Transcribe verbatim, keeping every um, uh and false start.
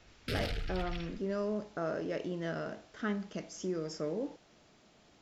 like um you know err you're in a time capsule also